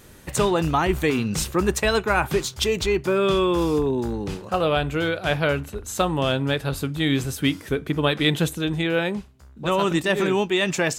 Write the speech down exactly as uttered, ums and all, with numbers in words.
It's all in my veins. From The Telegraph, it's J J Bull. Hello, Andrew. I heard someone might have some news this week that people might be interested in hearing. What's no, they definitely won't be interested.